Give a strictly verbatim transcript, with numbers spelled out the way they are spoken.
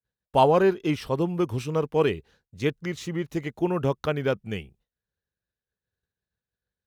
পাওয়ারের এই সদম্ভ ঘোষণার পরে জেটলির শিবির থেকে কোনও ঢক্কানিনাদ নেই